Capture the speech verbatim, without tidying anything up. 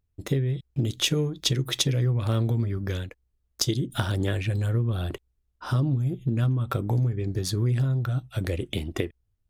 Entebbe nikyo kirikukirayo obuhangwa omu Uganda. Kiri aha nyanja Narubaare hamwe n'amaka g'omwebembezi w'eihanga agari Entebbe.